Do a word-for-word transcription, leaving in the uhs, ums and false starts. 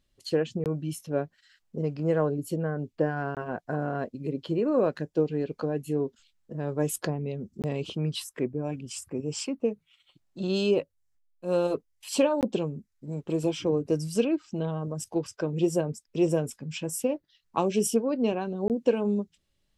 вчерашнее убийство генерал-лейтенанта Игоря Кириллова, который руководил войсками химической и биологической защиты. И вчера утром произошел этот взрыв на московском Рязанском шоссе, а уже сегодня рано утром